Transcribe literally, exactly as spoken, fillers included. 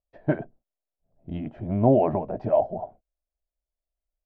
哼，一群懦弱的家伙。